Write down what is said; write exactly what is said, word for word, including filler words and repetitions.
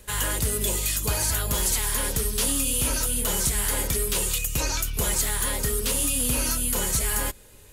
do me. Watch how, watch how I do me. Watch how I do me. Watch how I do me. Watch how.